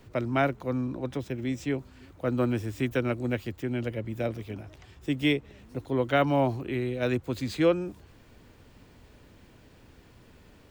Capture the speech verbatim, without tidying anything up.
palmar con otro servicio cuando necesitan alguna gestión en la capital regional. Así que nos colocamos eh, a disposición